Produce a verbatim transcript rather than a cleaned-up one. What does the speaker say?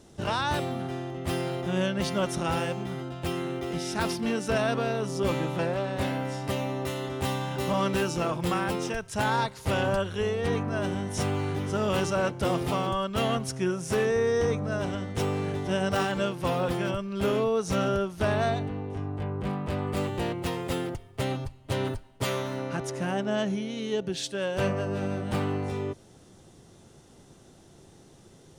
Treiben, nicht nur treiben, ich hab's mir selber so gewählt. Und ist auch mancher Tag verregnet, so ist er doch von uns gesegnet. Denn eine wolkenlose Welt hat keiner hier bestellt.